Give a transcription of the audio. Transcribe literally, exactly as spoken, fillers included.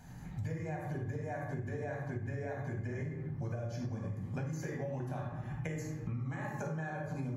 Day after day after day after day after day without you winning. Let me say it one more time. It's mathematically